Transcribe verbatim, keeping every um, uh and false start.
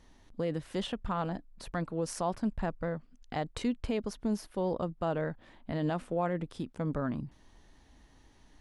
Lay the fish upon it, sprinkle with salt and pepper, add two tablespoons full of butter and enough water to keep from burning.